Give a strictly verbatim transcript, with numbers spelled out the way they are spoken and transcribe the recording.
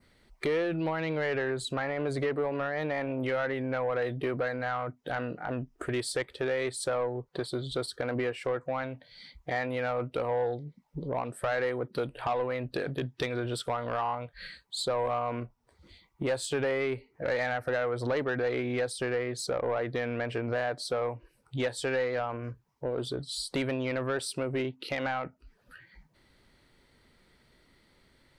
Good morning, Raiders. My name is Gabriel Marin, and you already know what I do by now. I'm I'm pretty sick today, so this is just going to be a short one. And, you know, the whole on Friday with the Halloween, th th things are just going wrong. So, um, yesterday, and I forgot it was Labor Day yesterday, so I didn't mention that. So, yesterday, um, what was it? Steven Universe movie came out.